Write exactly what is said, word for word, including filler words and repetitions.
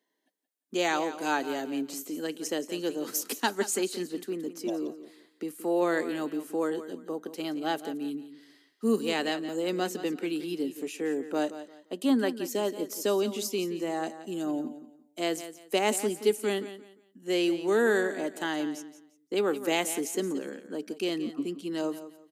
Yeah, oh God, yeah. I mean, just like you said, think of those conversations between the two before, you know, before Bo-Katan left. I mean, ooh, yeah, that they must have been pretty heated for sure. But again, like you said, it's so interesting that, you know, as vastly different they were at times, they were vastly similar. Like, again, thinking of